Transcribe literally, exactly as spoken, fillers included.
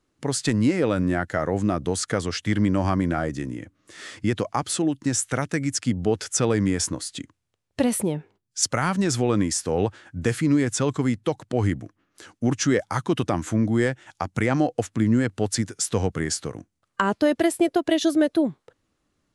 Proste nie je len nejaká rovná doska so štyrmi nohami na jedenie. Je to absolútne strategický bod celej miestnosti. Presne. Správne zvolený stôl definuje celkový tok pohybu. Určuje, ako to tam funguje a priamo ovplyvňuje pocit z toho priestoru. A to je presne to, prečo sme tu.